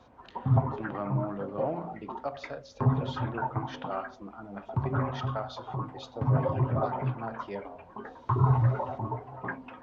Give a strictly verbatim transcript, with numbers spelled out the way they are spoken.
Sombramontle liegt abseits der großen Durchgangsstraßen an einer Verbindungsstraße von Estavayer nach Tierol.